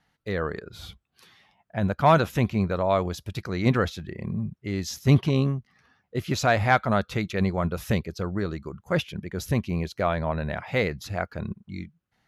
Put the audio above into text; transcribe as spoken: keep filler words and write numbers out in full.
areas. And the kind of thinking that I was particularly interested in is thinking. If you say, how can I teach anyone to think? It's a really good question, because thinking is going on in our heads. How can you